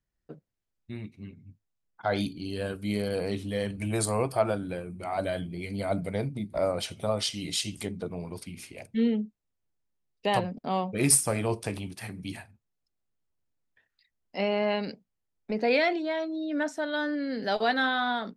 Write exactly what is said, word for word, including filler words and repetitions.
م- م. حقيقي بي... ال- البليزرات على ال... على ال... يعني على البنات بيبقى شكلها شيك شيك جدا ولطيف يعني. امم. طب فعلا اه. ايه ستايلات تانية بتحبيها؟ آم، متهيألي يعني مثلا لو انا